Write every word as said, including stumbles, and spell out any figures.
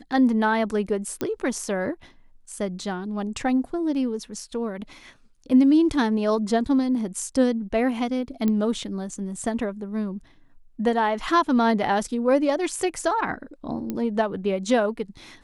"Undeniably good sleeper, sir," said John, when tranquillity was restored. In the meantime the old gentleman had stood bareheaded and motionless in the centre of the room. "That I've half a mind to ask you where the other six are, only that would be a joke, and